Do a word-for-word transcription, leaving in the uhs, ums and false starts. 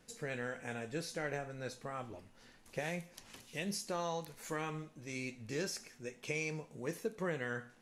printer and I just start having this problem. Okay, installed from the disk that came with the printer